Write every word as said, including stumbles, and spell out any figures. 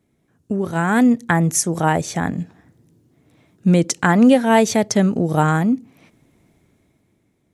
Uran anzureichern. Mit angereichertem Uran